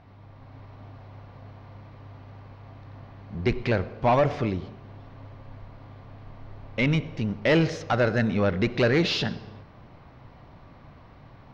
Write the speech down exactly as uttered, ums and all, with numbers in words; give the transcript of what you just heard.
Declare powerfully. Anything else other than your declaration